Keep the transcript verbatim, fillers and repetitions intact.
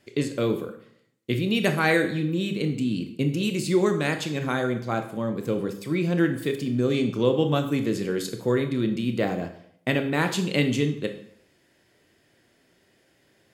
is over. If you need to hire, you need Indeed. Indeed is your matching and hiring platform with over three hundred fifty million global monthly visitors, according to Indeed data, and a matching engine that